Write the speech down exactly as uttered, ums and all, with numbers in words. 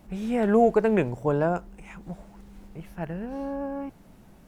เฮียลูกก็ตั้งหนึ่งคนแล้วไอ้สัตว์เอ้ย